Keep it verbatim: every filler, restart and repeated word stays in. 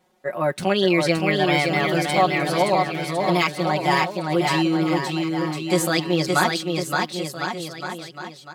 or, or twenty years or younger than I am now, who's twelve years old and acting like that, would you, would you dislike me as much?